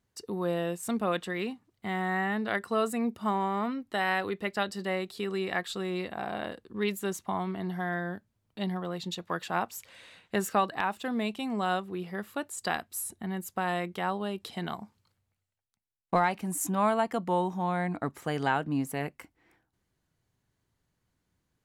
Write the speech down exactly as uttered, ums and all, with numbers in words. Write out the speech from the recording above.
with some poetry. And our closing poem that we picked out today, Keely actually uh, reads this poem in her in her relationship workshops, is called After Making Love, We Hear Footsteps, and it's by Galway Kinnell. Or I can snore like a bullhorn or play loud music.